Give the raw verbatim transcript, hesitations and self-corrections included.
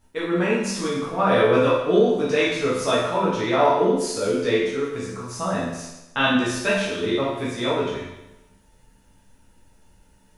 It remains to inquire whether all the data of psychology are also data of physical science, and especially of physiology.